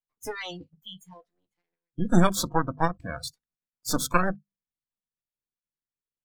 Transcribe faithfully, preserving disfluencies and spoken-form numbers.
during detailed research. You can help support the podcast. Subscribe